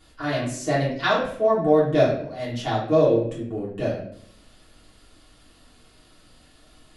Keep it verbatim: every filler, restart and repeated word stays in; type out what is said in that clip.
I am setting out for Bordeaux and shall go to Bordeaux.